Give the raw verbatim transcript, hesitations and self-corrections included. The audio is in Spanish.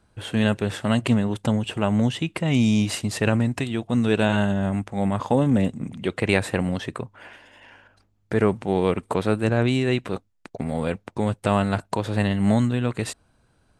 Yo soy una persona que me gusta mucho la música y sinceramente yo cuando era un poco más joven me- yo quería ser músico, pero por cosas de la vida y pues como ver cómo estaban las cosas en el mundo y lo que sea,